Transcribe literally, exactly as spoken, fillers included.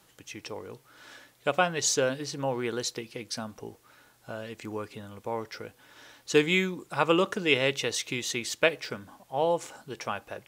a tutorial. I found this uh, this is a more realistic example uh, if you're working in a laboratory. So if you have a look at the A H S Q C spectrum of the tripeptide,